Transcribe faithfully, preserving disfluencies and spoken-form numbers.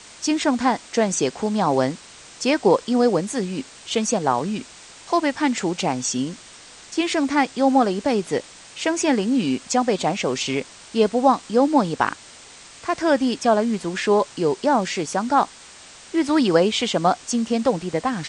金圣叹撰写哭庙文，结果因为文字狱身陷牢狱，后被判处斩刑。金圣叹幽默了一辈子，身陷囹圄将被斩首时，也不忘幽默一把。他特地叫来狱卒说有要事相告，狱卒以为是什么惊天动地的大